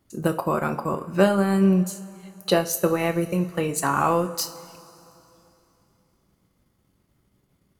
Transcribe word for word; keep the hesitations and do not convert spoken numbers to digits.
the quote unquote villains, just the way everything plays out.